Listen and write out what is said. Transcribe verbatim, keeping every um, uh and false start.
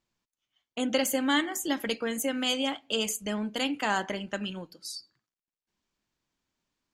Entre semanas la frecuencia media es de un tren cada treinta minutos.